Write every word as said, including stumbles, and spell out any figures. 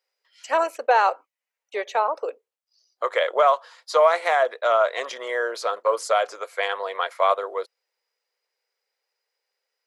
Tell us about your childhood. Okay, well, so I had uh, engineers on both sides of the family. My father was